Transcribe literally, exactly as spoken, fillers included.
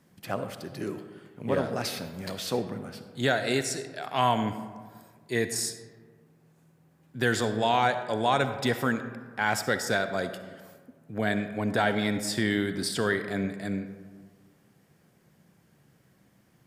tell us to do. And what yeah. a lesson, you know, sobering lesson. Yeah, it's um, it's there's a lot a lot of different aspects that like when when diving into the story and and